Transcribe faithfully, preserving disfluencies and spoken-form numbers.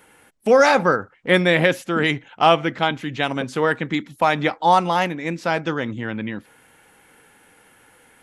forever in the history of the country, gentlemen. So where can people find you online and inside the ring here in the near future?